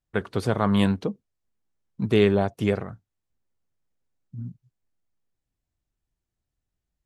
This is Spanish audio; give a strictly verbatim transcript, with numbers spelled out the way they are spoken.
recto cerramiento de la Tierra.